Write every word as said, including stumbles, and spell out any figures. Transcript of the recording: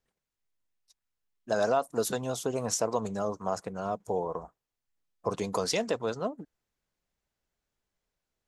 La verdad, los sueños suelen estar dominados más que nada por, por tu inconsciente, pues, ¿no?